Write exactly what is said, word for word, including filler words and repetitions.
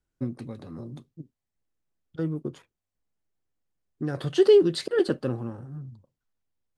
なんて書いてあるの？だいぶこっち。いや、途中で打ち切られちゃったのかな。